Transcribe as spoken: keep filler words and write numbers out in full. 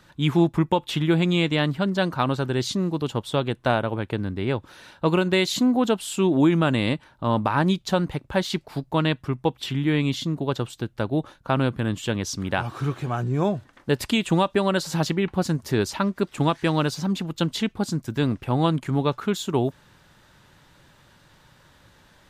이후 불법 진료 행위에 대한 현장 간호사들의 신고도 접수하겠다라고 밝혔는데요. 어, 그런데 신고 접수 오 일 만에 어, 만 이천백팔십구 건의 불법 진료 행위 신고가 접수됐다고 간호협회는 주장했습니다. 아, 그렇게 많이요? 네, 특히 종합병원에서 사십일 퍼센트, 상급 종합병원에서 삼십오 점 칠 퍼센트 등 병원 규모가 클수록